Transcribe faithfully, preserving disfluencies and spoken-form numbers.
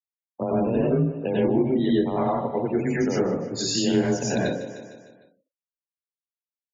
By then, they wouldn't be a part of your future, the C E O had said.